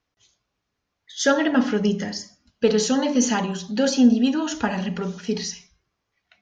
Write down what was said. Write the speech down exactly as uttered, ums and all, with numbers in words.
Son hermafroditas, pero son necesarios dos individuos para reproducirse.